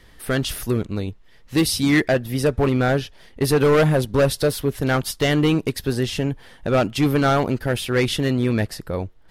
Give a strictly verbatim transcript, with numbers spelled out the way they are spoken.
French fluently. This year, at Visa por l'Image, Isadora has blessed us with an outstanding exposition about juvenile incarceration in New Mexico.